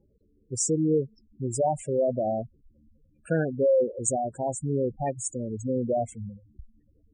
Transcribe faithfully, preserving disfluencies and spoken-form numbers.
The city of Muzaffarabad, current day Azad, Kashmir, Pakistan, is named after him.